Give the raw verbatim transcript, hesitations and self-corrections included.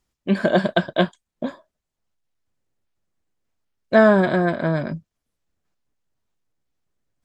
อ่าอ่าอ่า